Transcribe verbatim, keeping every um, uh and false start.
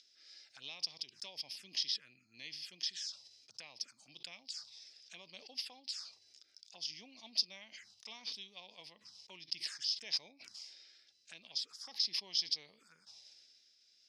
En later had u tal van functies en nevenfuncties, betaald en onbetaald. En wat mij opvalt, als jong ambtenaar klaagde u al over politiek gesteggel. En als fractievoorzitter